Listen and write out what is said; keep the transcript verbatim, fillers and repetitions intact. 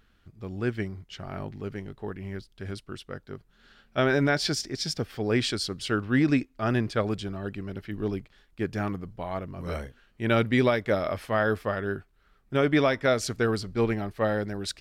the living child, living according to his, to his perspective. Um, and that's just, it's just a fallacious, absurd, really unintelligent argument if you really get down to the bottom of right. it. You know, it'd be like a, a firefighter. You know, it'd be like us if there was a building on fire and there was